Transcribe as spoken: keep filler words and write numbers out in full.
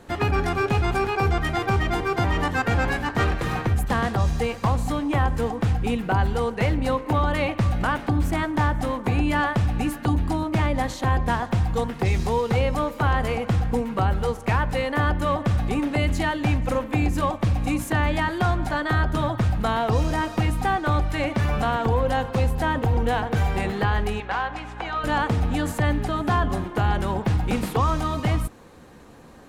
Stanotte ho sognato il ballo del mio cuore, ma tu sei andato via, di stucco mi hai lasciata. Con te volevo fare un ballo scatenato, invece all'improvviso ti sei allontanato. Ma ora questa notte, ma ora questa luna, nell'anima mi sfiora, io sento da lontano il suono del